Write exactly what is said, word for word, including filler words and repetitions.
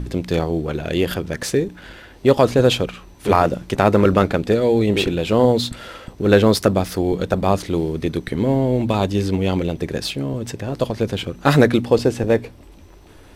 نتاعو ولا ياخذ اكسي يقعد ثلاثة اشهر في العاده كي تعدم البنكه نتاعو يمشي لاجونس والاجونس تبعثوا تبعث له دي دوكيومون ومن بعد يلزموا يعمل انتجراسيون اتسيتيرا تقعد ثلاثة اشهر. احنا كل البروسيس هذاك